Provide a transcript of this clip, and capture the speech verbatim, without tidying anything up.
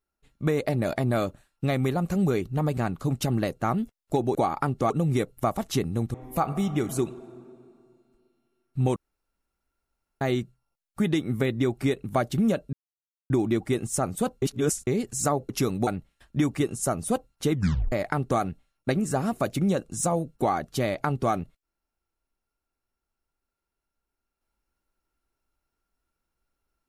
B N N ngày mười lăm tháng mười năm hai nghìn không trăm lẻ tám của Bộ Quả An toàn Nông nghiệp và Phát triển Nông thôn. Phạm vi điều dụng. một. Này quy định về điều kiện và chứng nhận đủ điều kiện sản xuất đưa chế rau trưởng buồn, điều kiện sản xuất chế biến chè an toàn, đánh giá và chứng nhận rau quả chè an toàn.